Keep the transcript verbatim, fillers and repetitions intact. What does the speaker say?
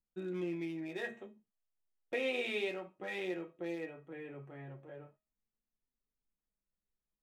mi, mi, mi de esto. Pero, pero, pero, pero, pero, pero.